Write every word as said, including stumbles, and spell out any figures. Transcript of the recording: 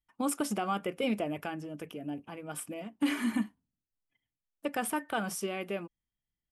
もう少し黙っててみたいな感じの時はなありますね。だからサッカーの試合でも、